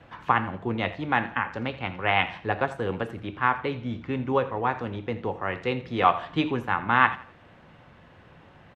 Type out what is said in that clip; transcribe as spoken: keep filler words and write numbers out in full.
ฟันของคุณเนี่ยที่มันอาจจะไม่แข็งแรงแล้วก็เสริมประสิทธิภาพได้ดีขึ้นด้วยเพราะว่าตัวนี้เป็นตัวคอลลาเจนเพียวที่คุณสามารถ